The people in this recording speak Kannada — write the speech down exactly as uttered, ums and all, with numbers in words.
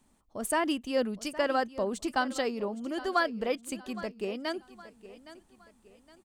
ಹೊಸ ರೀತಿಯ ರುಚಿಕರವಾದ್ ಪೌಷ್ಟಿಕಾಂಶ ಇರೋ ಮೃದುವಾದ್ ಬ್ರೆಡ್ ಸಿಕ್ಕಿದ್ದಕ್ಕೆ ನಂಗ್